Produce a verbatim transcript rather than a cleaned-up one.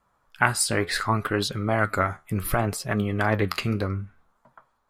Asterix Conquers America in France and United Kingdom.